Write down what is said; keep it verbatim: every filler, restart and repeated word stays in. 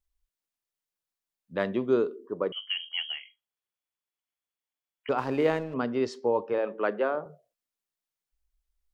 dan juga kebajikan yang lain. Keahlian Majlis Perwakilan Pelajar